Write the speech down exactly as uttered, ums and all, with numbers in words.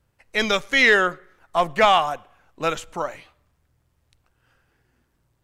in the fear of God. Let us pray.